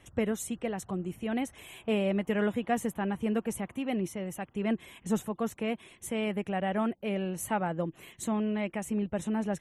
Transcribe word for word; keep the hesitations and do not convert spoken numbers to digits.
pero sí que las condiciones eh, meteorológicas están haciendo que se activen y se desactiven esos focos que se declararon el sábado. Son eh, casi mil personas las